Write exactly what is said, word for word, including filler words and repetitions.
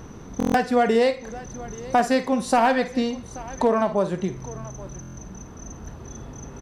उदाचीवाडी एक असे एकूण सहा व्यक्ती कोरोना पॉझिटिव्ह.